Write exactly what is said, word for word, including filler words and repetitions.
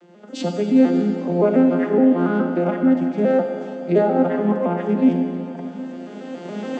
شقيا هو المحروم برحمتك يا أرحم الراحمين.